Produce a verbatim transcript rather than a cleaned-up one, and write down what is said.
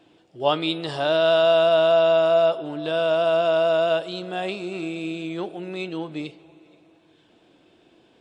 ومن هؤلاء من يؤمن به